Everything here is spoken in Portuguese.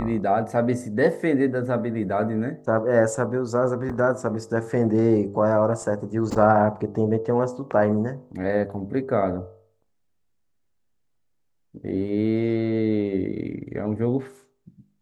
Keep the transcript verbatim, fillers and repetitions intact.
habilidade, saber se defender das habilidades, né? Sabe, é, saber usar as habilidades, saber se defender, qual é a hora certa de usar, porque também tem um lance do time, né? É complicado. E é um jogo